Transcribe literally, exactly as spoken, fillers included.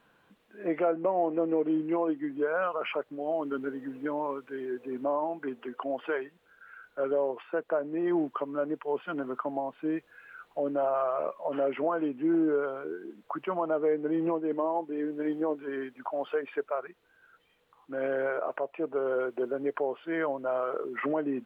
Également, on a nos réunions régulières. À chaque mois, on a des réunions des, des membres et des conseils. Alors, cette année, ou comme l'année passée, on avait commencé, on a on a joint les deux. Euh, coutume, on avait une réunion des membres et une réunion des, du conseil séparée. Mais à partir de, de l'année passée, on a joint les